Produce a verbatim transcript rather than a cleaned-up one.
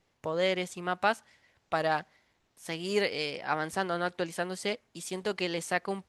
poderes y mapas para seguir eh, avanzando, no actualizándose, y siento que le saca un